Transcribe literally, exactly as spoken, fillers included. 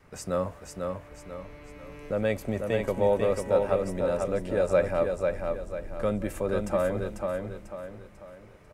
The snow, the snow, the snow. That makes me that think makes of me all those that haven't been as lucky as I have, as I have, gone before their time.